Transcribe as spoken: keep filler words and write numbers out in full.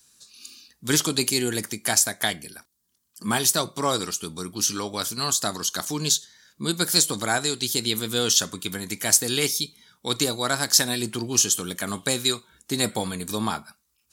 βρίσκονται κυριολεκτικά στα κάγκελα. Μάλιστα, ο πρόεδρος του Εμπορικού Συλλόγου Αθηνών, Σταύρος Καφούνης, μου είπε χθες το βράδυ ότι είχε διαβεβαιώσεις από κυβερνητικά στελέχη ότι η αγορά θα ξαναλειτουργούσε στο λεκανοπαίδιο την επόμενη εβδομάδα.